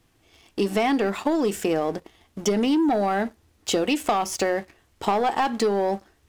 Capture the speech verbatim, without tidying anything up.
Evander Holyfield, Demi Moore, Jodie Foster, Paula Abdul,